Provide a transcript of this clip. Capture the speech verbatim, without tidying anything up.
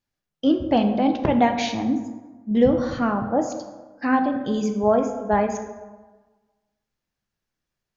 In Pendant Productions, Blue Harvest, Carden is voiced by